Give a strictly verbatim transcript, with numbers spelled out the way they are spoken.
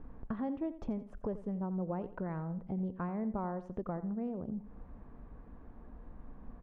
A hundred tints glistened on the white ground and the iron bars of the garden railing.